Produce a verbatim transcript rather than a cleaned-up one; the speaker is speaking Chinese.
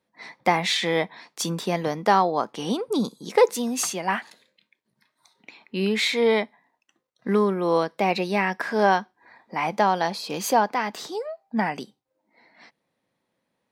但是今天轮到我给你一个惊喜啦。于是露露带着亚克来到了学校大厅那里。